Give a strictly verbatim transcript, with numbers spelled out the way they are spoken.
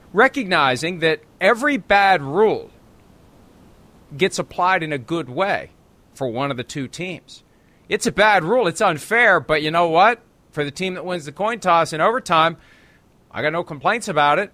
recognizing that every bad rule gets applied in a good way for one of the two teams. It's a bad rule. It's unfair, but you know what? For the team that wins the coin toss in overtime, I got no complaints about it.